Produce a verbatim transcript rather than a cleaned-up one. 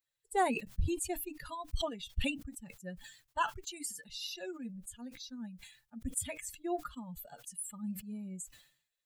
Today, a P T F E car polish paint protector that produces a showroom metallic shine and protects for your car for up to five years.